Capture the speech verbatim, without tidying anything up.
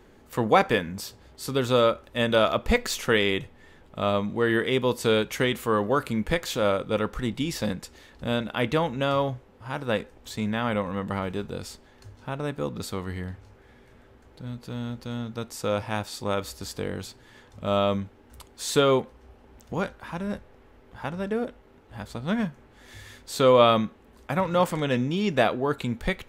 for weapons. So there's a and a, a picks trade um, where you're able to trade for a working picks uh, that are pretty decent. And I don't know how did I see now. I don't remember how I did this. How did I build this over here? Da, da, da, that's uh, half slabs to stairs. Um, so what? How did it? How did I do it? Half slabs. Okay. So um, I don't know if I'm going to need that working pick